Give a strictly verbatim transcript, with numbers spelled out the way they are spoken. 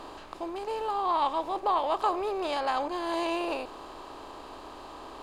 เขาไม่ได้หลอกเขาก็บอกว่าเขาไม่มีแล้วไง